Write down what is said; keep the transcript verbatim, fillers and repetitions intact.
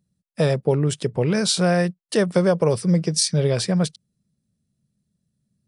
ε, πολλούς και πολλές ε, και βέβαια προωθούμε και τη συνεργασία μας